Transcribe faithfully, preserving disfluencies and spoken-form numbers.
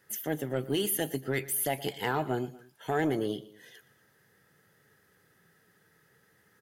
For the release of the group's second album, Harmony.